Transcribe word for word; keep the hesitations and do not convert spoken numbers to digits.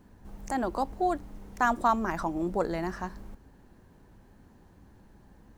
แต่หนูก็พูดตามความหมายของบทเลยนะคะ